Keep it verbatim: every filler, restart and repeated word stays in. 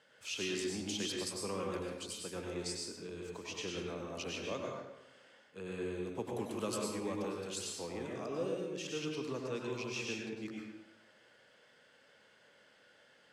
wszejezdniczej, z pastorałem, jak przedstawiany jest w kościele na rzeźbach. Popkultura zrobiła te, też swoje, ale myślę, że to dlatego, że święty Mikołaj